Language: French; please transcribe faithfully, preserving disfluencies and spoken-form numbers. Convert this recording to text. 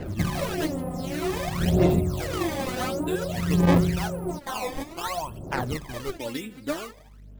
Avec mon livre, donc